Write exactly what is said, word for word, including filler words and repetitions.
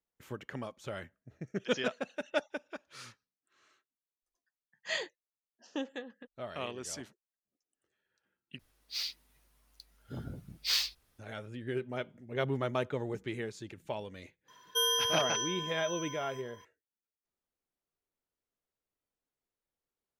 for it to come up. Sorry. Yeah. All right. Uh, let's see. If... I got, you're good. My, I got to move my mic over with me here so you can follow me. All right. We had what we got here.